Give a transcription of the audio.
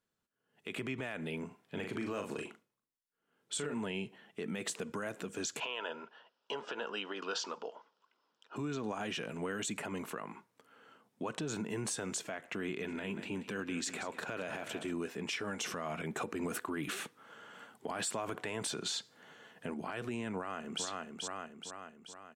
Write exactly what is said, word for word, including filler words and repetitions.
It can be maddening, and it can be lovely. Certainly, it makes the breadth of his canon infinitely re-listenable. Who is Elijah, and where is he coming from? What does an incense factory in nineteen thirties Calcutta have to do with insurance fraud and coping with grief? Why Slavic dances? And why Leanne rhymes? Rhymes, rhymes, rhymes, rhymes.